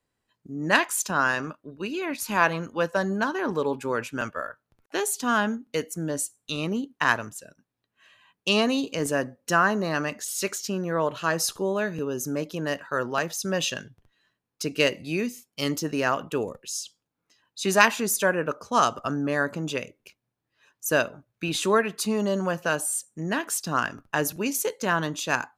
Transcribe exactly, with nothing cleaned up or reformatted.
Next time, we are chatting with another Little George member. This time, it's Miss Annie Adamson. Annie is a dynamic sixteen-year-old high schooler who is making it her life's mission to get youth into the outdoors. She's actually started a club, American Jake. So be sure to tune in with us next time as we sit down and chat